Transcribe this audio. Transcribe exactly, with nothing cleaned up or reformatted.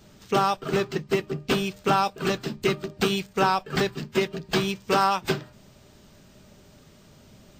Flop, flip it, dip it, D, flop, flip it, dip it, D, flop, flip it, dip it, D, flop.